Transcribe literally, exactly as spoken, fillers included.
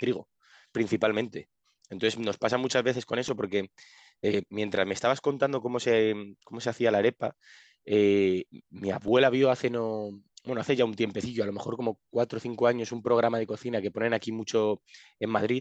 Crigo, principalmente. Entonces nos pasa muchas veces con eso porque eh, mientras me estabas contando cómo se, cómo se hacía la arepa, eh, mi abuela vio hace no, bueno, hace ya un tiempecillo, a lo mejor como cuatro o cinco años, un programa de cocina que ponen aquí mucho en Madrid,